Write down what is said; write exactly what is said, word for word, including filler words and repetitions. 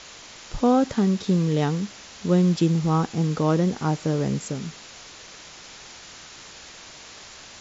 Paul Tan Kim Liang, Wen Jinhua and Gordon Arthur Ransome.